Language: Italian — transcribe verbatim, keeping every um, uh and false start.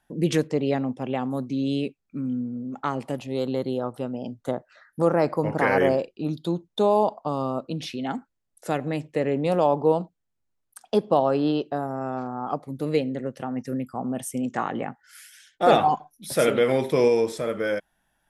Bigiotteria, non parliamo di, mhmm, alta gioielleria ovviamente. Vorrei Okay. comprare il tutto, uhm, in Cina, far mettere il mio logo e poi, uhm, appunto venderlo tramite un e-commerce in Italia. Ah, Però sarebbe sì. molto sarebbe